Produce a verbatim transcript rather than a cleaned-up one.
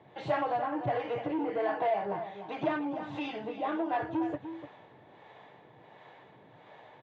Siamo davanti alle vetrine della Perla, vediamo un film, vediamo un artista